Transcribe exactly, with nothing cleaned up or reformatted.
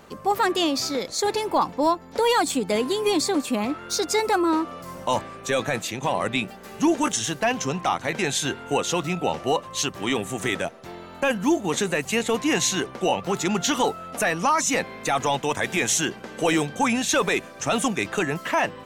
播放电视、收听广播都要取得音乐授权，是真的吗？哦，这要看情况而定。如果只是单纯打开电视或收听广播，是不用付费的。但如果是在接收电视、广播节目之后，再拉线加装多台电视，或用扩音设备传送给客人看，